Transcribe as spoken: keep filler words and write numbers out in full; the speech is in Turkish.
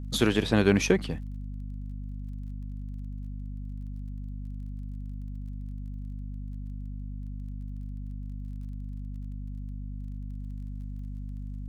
sürecine dönüşüyor ki?